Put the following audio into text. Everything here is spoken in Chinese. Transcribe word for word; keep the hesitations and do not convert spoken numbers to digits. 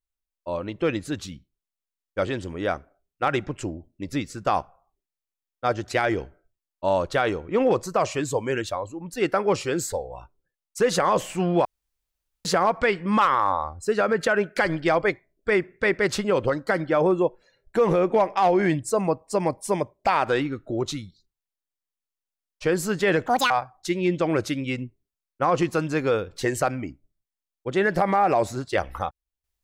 哦，你对你自己表现怎么样？哪里不足你自己知道，那就加油哦，加油！因为我知道选手没人想要输，我们自己也当过选手啊，谁想要输啊？想要被骂啊？谁想要被教练干掉？被被被被亲友团干掉？或者说，更何况奥运这么这么这么大的一个国际，全世界的国家精英中的精英，然后去争这个前三名。我今天他妈老实讲哈、啊，